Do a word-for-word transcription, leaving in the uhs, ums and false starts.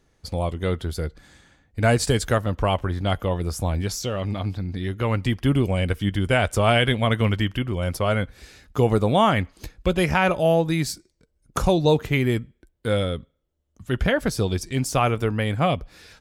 wasn't allowed to go to, said, United States government property, do not go over this line. Yes, sir, I'm, I'm you're going deep doo-doo land if you do that. So I didn't want to go into deep doo-doo land, so I didn't go over the line. But they had all these co-located uh, repair facilities inside of their main hub.